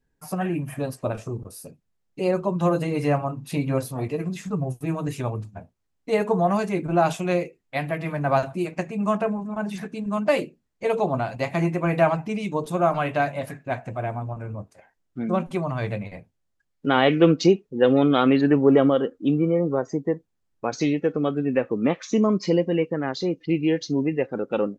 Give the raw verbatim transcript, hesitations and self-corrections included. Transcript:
Personally influence করা শুরু করছে। তো এরকম ধরো যে এই যে যেমন থ্রি ইডিয়টস মুভিটা, এটা কিন্তু শুধু মুভির মধ্যে সীমাবদ্ধ থাকে। তো এরকম মনে হয় যে এগুলো আসলে এন্টারটেনমেন্ট না, বা তি- একটা তিন ঘন্টার মুভি মানে যে শুধু তিন ঘন্টাই এরকমও না, দেখা যেতে পারে এটা আমার তিরিশ বছর আমার এটা এফেক্ট রাখতে পারে আমার মনের মধ্যে। হুম। তোমার কি মনে হয় এটা নিয়ে? না, একদম ঠিক। যেমন আমি যদি বলি আমার ইঞ্জিনিয়ারিং ভার্সিটিতে ভার্সিটিতে তোমার যদি দেখো ম্যাক্সিমাম ছেলে পেলে এখানে আসে এই থ্রি ইডিয়টস মুভি দেখার কারণে।